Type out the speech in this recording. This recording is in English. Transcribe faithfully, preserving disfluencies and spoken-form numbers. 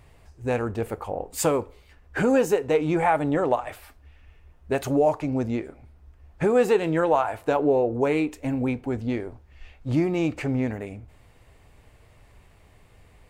that are difficult. So who is it that you have in your life that's walking with you? Who is it in your life that will wait and weep with you? You need community.